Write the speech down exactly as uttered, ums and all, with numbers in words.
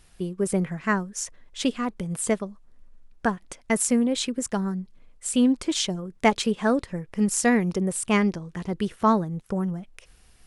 He was in her house, she had been civil, but as soon as she was gone, seemed to show that she held her concerned in the scandal that had befallen Thornwick.